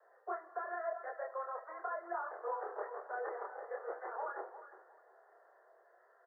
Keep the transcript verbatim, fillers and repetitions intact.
Cuéntale que te conocí bailando, pregúntale que soy mejor.